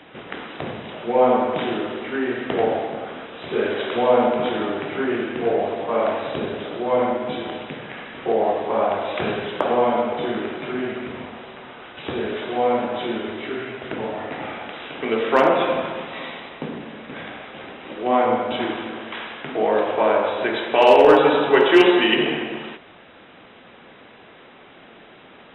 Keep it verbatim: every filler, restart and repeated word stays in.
One, two, three, four, six. One, two, three, four, five, six. One, two, four, five, six. One, two, three, six. One, two, three, four. From the front. One, two, four, five, six. Followers, this is what you'll see.